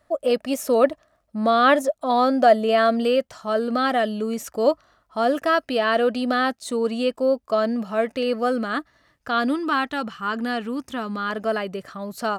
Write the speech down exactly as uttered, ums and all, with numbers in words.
Episode Marge on the ल्यामले Thelma र लुइसको हल्का प्यारोडीमा चोरिएको कन्भर्टेबलमा कानुनबाट भाग्न रुथ र मार्गलाई देखाउँछ।